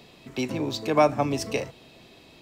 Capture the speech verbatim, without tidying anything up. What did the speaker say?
थी। उसके बाद हम इसके